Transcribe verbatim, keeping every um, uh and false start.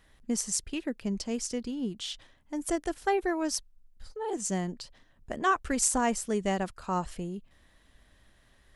Missus Peterkin tasted each, and said the flavor was pleasant, but not precisely that of coffee.